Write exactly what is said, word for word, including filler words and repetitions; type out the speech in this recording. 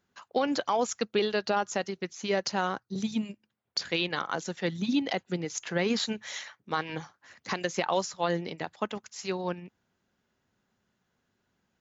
und ausgebildeter, zertifizierter Lean-Trainer, also für Lean Administration. Man kann das ja ausrollen in der Produktion,